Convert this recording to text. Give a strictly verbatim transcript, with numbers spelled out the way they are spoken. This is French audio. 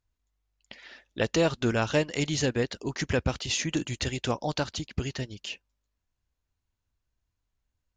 La terre de la reine Élisabeth occupe la partie sud du territoire antarctique britannique.